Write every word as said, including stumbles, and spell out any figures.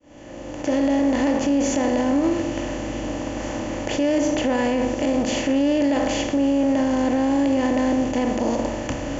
Jalan Haji Salam, Peirce Drive and Shree Lakshminarayanan Temple.